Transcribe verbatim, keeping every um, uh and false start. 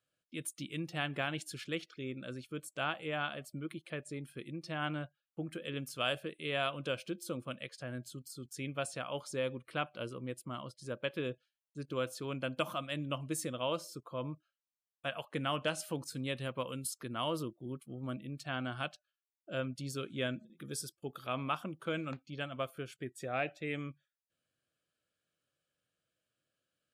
jetzt die intern gar nicht zu schlecht reden. Also ich würde es da eher als Möglichkeit sehen für interne, punktuell im Zweifel eher Unterstützung von externen zuzuziehen, was ja auch sehr gut klappt. Also um jetzt mal aus dieser Battle-Situation dann doch am Ende noch ein bisschen rauszukommen, weil auch genau das funktioniert ja bei uns genauso gut, wo man interne hat, ähm, die so ihr gewisses Programm machen können und die dann aber für Spezialthemen